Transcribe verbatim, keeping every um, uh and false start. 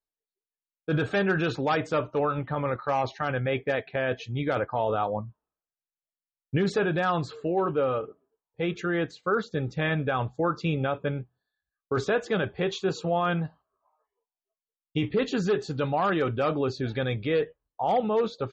The defender just lights up Thornton coming across, trying to make that catch, and you got to call that one. New set of downs for the Patriots. First and ten, down fourteen nothing. Brissett's going to pitch this one. He pitches it to Demario Douglas, who's going to get almost a